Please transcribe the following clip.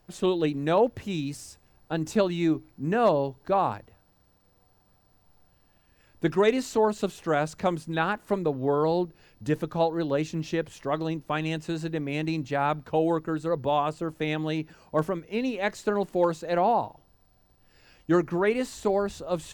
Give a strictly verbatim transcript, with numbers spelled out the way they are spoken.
absolutely no peace until you know God. The greatest source of stress comes not from the world, difficult relationships, struggling finances, a demanding job, coworkers, or a boss, or family, or from any external force at all. Your greatest source of